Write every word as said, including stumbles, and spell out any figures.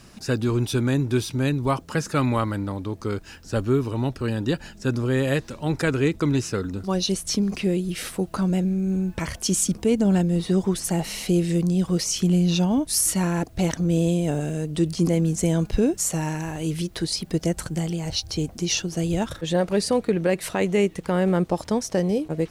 Ça dure une semaine, deux semaines, voire presque un mois maintenant. Donc euh, ça veut vraiment plus rien dire. Ça devrait être encadré comme les soldes. Moi, j'estime qu'il faut quand même participer dans la mesure où ça fait venir aussi les gens. Ça permet euh, de dynamiser un peu. Ça évite aussi peut-être d'aller acheter des choses ailleurs. J'ai l'impression que le Black Friday était quand même important cette année, avec